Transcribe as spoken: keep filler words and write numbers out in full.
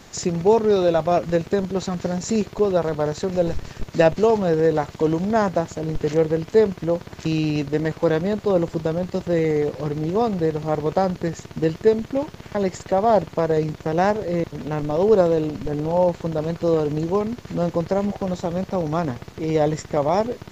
cimborrio de la, del templo San Francisco, de reparación de, de aplomes de las columnatas al interior del templo y de mejoramiento de los fundamentos de hormigón de los arbotantes del templo, al excavar para instalar eh, la armadura del, del nuevo fundamento de hormigón, nos encontramos con osamentas humanas. Eh, al excavar